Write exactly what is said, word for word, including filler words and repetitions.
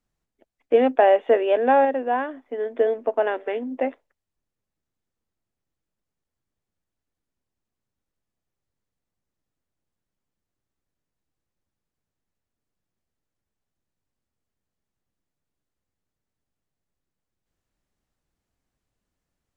Sí, me parece bien, la verdad, si no entiendo un poco la mente.